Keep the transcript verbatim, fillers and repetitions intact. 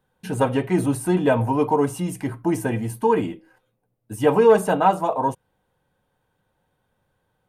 Завдяки зусиллям великоросійських писарів історії з'явилася назва Рос...